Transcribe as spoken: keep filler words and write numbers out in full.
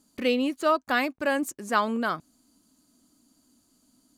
ट्रेनीचो कांय प्रन्स जावंक ना.